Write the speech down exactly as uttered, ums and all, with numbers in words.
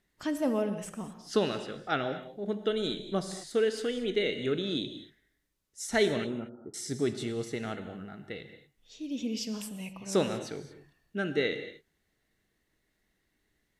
感じでもあるんですか？そうなんですよ。あの本当に、まあ、それそういう意味でより最後の今ってすごい重要性のあるものなんで、ヒリヒリしますねこれは。そうなんですよ。なんで